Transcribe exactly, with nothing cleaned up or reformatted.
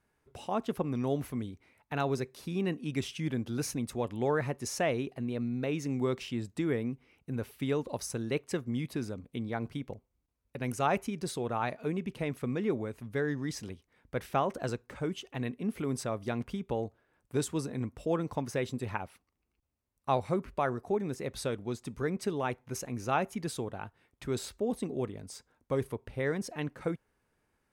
Departure from the norm for me, and I was a keen and eager student listening to what Laura had to say and the amazing work she is doing in the field of selective mutism in young people. An anxiety disorder I only became familiar with very recently, but felt as a coach and an influencer of young people, this was an important conversation to have. Our hope by recording this episode was to bring to light this anxiety disorder to a sporting audience, both for parents and coaches.